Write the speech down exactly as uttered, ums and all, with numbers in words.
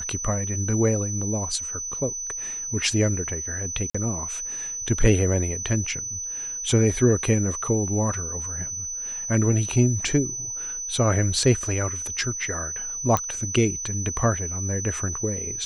occupied in bewailing the loss of her cloak, which the undertaker had taken off, to pay him any attention, so they threw a can of cold water over him, and when he came to, saw him safely out of the churchyard, locked the gate, and departed on their different ways.